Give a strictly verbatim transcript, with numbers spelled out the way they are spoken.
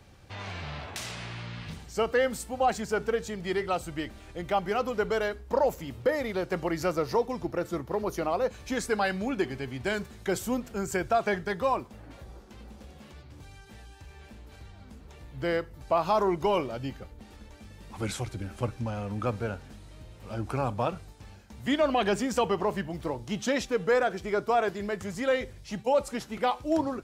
Să tăiem spuma și să trecem direct la subiect. În campionatul de bere Profi, berile temporizează jocul cu prețuri promoționale și este mai mult decât evident că sunt însetate de gol. De paharul gol, adică. A mers foarte bine, foarte mai aruncat berea. Ai lucrat la bar? Vino în magazin sau pe profi punct ro. Ghicește berea câștigătoare din meciul zilei și poți câștiga unul